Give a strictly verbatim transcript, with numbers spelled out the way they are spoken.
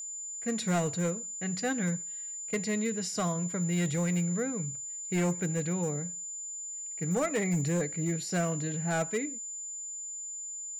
Contralto and tenor continue the song from the adjoining room. He opened the door. Good morning, Dick. You sounded happy.